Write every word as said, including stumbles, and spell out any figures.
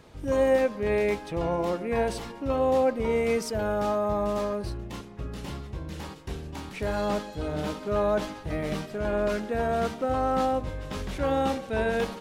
The victorious Lord is ours. Shout the God enthroned above, trumpet